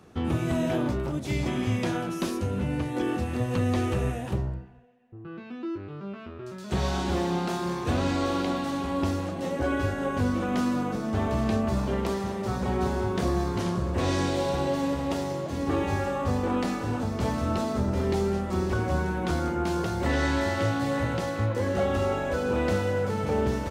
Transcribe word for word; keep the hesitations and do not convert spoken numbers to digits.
E eu podia ser.